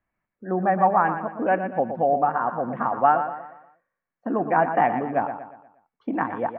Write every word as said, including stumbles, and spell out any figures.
รู้ไหมเมื่อวานเพื่อนผมโทรมาหาผมถามว่าสรุปงานแต่งมึงอะที่ไหนอะ